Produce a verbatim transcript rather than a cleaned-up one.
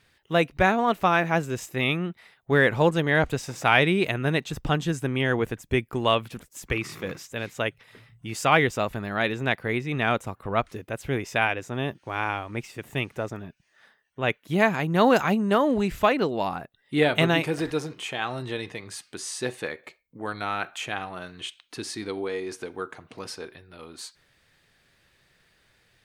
Like, Babylon five has this thing where it holds a mirror up to society, and then it just punches the mirror with its big gloved space fist. And it's like, you saw yourself in there, right? Isn't that crazy? Now it's all corrupted. That's really sad, isn't it? Wow. Makes you think, doesn't it? Like, yeah, I know it. I know we fight a lot. Yeah, but and because I, it doesn't challenge anything specific, we're not challenged to see the ways that we're complicit in those